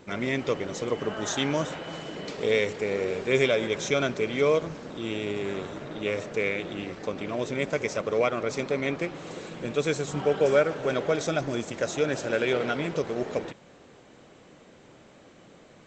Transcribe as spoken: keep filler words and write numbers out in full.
Que nosotros propusimos este, desde la dirección anterior y, y, este, y continuamos en esta, que se aprobaron recientemente. Entonces es un poco ver, bueno, cuáles son las modificaciones a la ley de ordenamiento que busca optimizar.